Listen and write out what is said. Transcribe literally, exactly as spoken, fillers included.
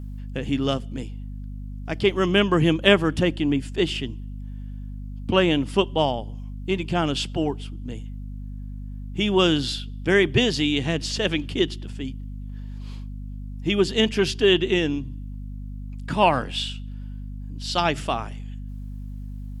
that he loved me. I can't remember him ever taking me fishing, playing football, any kind of sports with me. He was very busy. He had seven kids to feed. He was interested in cars and sci-fi.